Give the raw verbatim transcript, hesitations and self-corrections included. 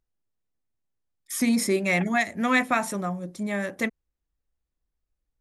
Sim, sim, é. Não é, não é fácil, não. Eu tinha. tem-